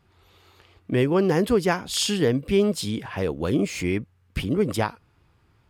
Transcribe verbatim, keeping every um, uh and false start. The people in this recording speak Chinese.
美国男作家、诗人、编辑还有文学评论家